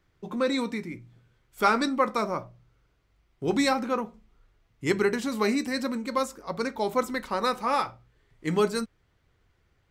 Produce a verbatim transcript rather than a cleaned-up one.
भूखमरी होती थी, फैमिन पड़ता था, वो भी याद करो। ये ब्रिटिशर्स वही थे जब इनके पास अपने कॉफर्स में खाना था, इमरजेंसी